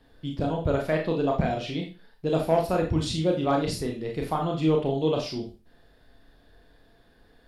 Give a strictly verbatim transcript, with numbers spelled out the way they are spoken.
Abitano, per effetto della Percy, della forza repulsiva di varie stelle che fanno il girotondo lassù.